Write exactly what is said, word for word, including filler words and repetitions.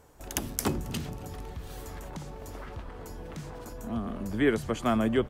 Дверь распашная, она идет